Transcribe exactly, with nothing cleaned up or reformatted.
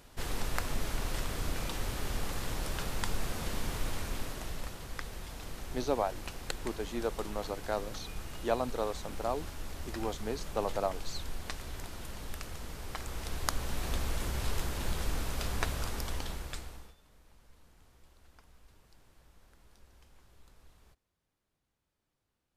Més avall, protegida per unes arcades, hi ha l'entrada central i dues més de laterals.